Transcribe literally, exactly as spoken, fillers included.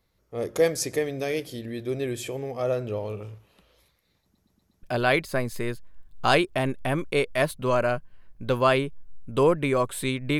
Ouais, quand même, c'est quand même une dinguerie qui lui ait donné le surnom Alan, genre. euh, allied sciences I N M A S ਦੁਆਰਾ ਦਵਾਈ ਦੋ ਡੀਔਕਸੀ D